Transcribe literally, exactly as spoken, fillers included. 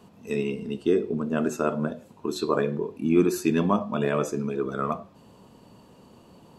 ഇനി എനിക്ക് ഉമ്മൻചാണ്ടി സാറിനെ കുറിച്ച് പറയുമ്പോൾ ഈ ഒരു സിനിമ മലയാള സിനിമയിൽ വരണം.